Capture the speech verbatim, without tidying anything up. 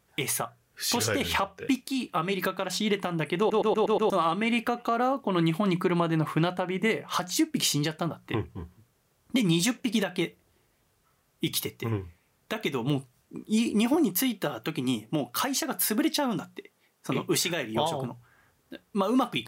餌そしてひゃっぴきアメリカから仕入れたんだけど、アメリカからこの日本に来るまでの船旅ではちじゅっぴき死んじゃったんだって。うんうん、で、にじゅっぴきだけ生きてて。うん、だけどもう、日本に着いた時にもう会社が潰れちゃうんだって。その牛ガエル養殖の。まあうまくい